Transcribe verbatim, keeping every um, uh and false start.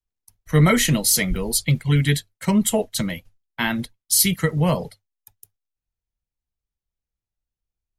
Promotional singles included "Come Talk to Me" and "Secret World".